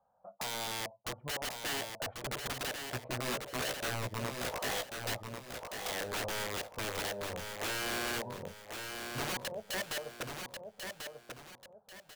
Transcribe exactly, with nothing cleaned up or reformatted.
A pojďme vlastně ještě do toho